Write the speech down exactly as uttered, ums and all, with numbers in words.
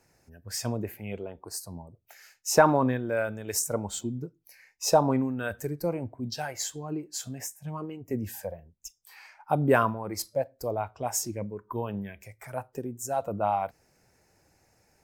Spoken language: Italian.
Possiamo definirla in questo modo. Siamo nel, nell'estremo sud, siamo in un territorio in cui già i suoli sono estremamente differenti. Abbiamo, rispetto alla classica Borgogna, che è caratterizzata da